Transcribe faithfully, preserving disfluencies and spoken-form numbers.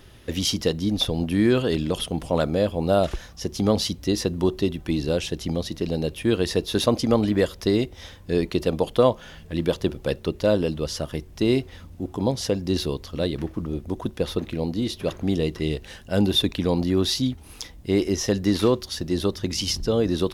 La vie citadine sont dures et lorsqu'on prend la mer, on a cette immensité, cette beauté du paysage, cette immensité de la nature et cette, ce sentiment de liberté euh, qui est important. La liberté ne peut pas être totale, elle doit s'arrêter. Ou comment celle des autres. Là, il y a beaucoup de, beaucoup de personnes qui l'ont dit. Stuart Mill a été un de ceux qui l'ont dit aussi. Et, et celle des autres, c'est des autres existants et des autres